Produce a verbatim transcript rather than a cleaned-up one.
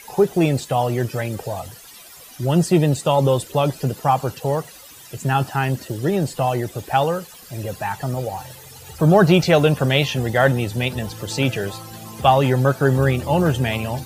quickly install your drain plug. Once you've installed those plugs to the proper torque, it's now time to reinstall your propeller and get back on the water. For more detailed information regarding these maintenance procedures, follow your Mercury Marine Owner's Manual